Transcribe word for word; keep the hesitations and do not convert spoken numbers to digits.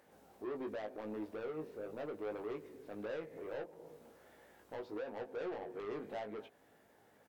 We'll be back one of these days, another good a week someday, we hope. Most of them hope they won't be. The time gets